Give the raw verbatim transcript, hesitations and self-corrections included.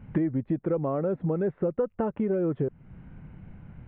તે વિચિત્ર માણસ મને સતત તાકી રહ્યો છે.